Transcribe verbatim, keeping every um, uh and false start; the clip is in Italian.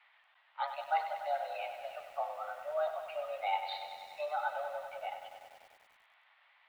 Anche queste teorie presuppongono due o più universi, fino ad un multiverso.